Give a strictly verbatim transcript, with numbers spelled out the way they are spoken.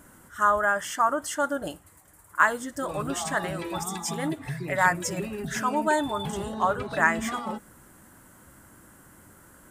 হাওড়া শরৎ সদনে আয়োজিত অনুষ্ঠানে উপস্থিত ছিলেন রাজ্যের সমবায় মন্ত্রী অরূপ রায় সহ